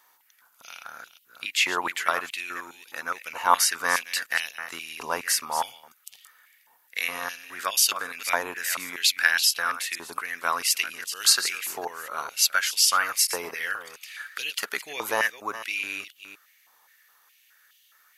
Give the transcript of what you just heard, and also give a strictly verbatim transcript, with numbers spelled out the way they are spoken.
Uh, each year we try to do an open house event at the Lakes Mall. And we've also been invited a few years past down to the Grand Valley State University for a special science day there. But a typical event would be